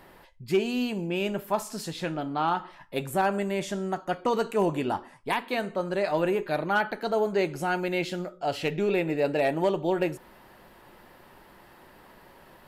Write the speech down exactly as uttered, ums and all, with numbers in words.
JE main first ಸೆಷನನ್ನು ಎಕ್ಸಾಮಿನೇಷನ್ನ ಕಟ್ಟೋದಕ್ಕೆ ಹೋಗಿಲ್ಲ. ಯಾಕೆ ಅಂತಂದರೆ ಅವರಿಗೆ ಕರ್ನಾಟಕದ ಒಂದು ಎಕ್ಸಾಮಿನೇಷನ್ ಶೆಡ್ಯೂಲ್ ಏನಿದೆ ಅಂದರೆ ಆ್ಯನ್ಯುವಲ್ ಬೋರ್ಡ್ ಎಕ್ಸ್